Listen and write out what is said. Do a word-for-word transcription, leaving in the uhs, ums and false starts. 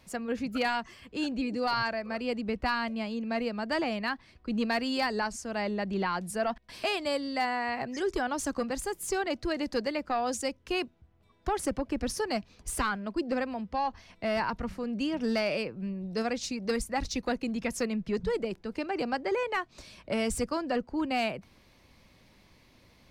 Siamo riusciti a individuare Maria di Betania in Maria Maddalena, quindi Maria, la sorella di Lazzaro. E nel, nell'ultima nostra conversazione tu hai detto delle cose che forse poche persone sanno, quindi dovremmo un po' eh, approfondirle e mh, dovresti, dovresti darci qualche indicazione in più. Tu hai detto che Maria Maddalena, eh, secondo alcune